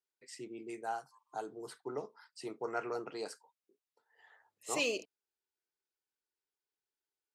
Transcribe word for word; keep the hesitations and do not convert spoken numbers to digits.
flexibilidad al músculo sin ponerlo en riesgo, ¿no? Sí.